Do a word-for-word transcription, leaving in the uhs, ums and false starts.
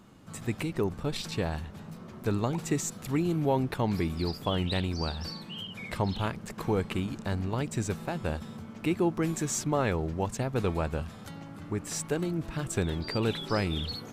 to the Giggle pushchair, the lightest three in one combi you'll find anywhere. Compact, quirky and light as a feather, Giggle brings a smile whatever the weather. With stunning pattern and coloured frame,